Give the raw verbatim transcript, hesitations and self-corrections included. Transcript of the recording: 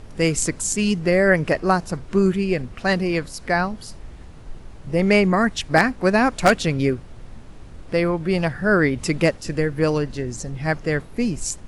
they succeed there and get lots of booty and plenty of scalps, they may march back without touching you. They will be in a hurry to get to their villages and have their feast